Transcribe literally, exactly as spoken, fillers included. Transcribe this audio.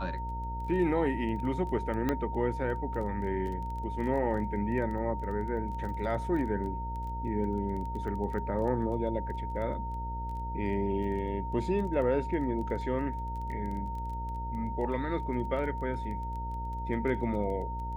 padre. Sí, no, y incluso pues también me tocó esa época donde pues uno entendía, ¿no? A través del chanclazo y del, y del pues el bofetadón, ¿no? Ya la cachetada. Eh, pues sí, la verdad es que mi educación, eh, por lo menos con mi padre fue así. Siempre como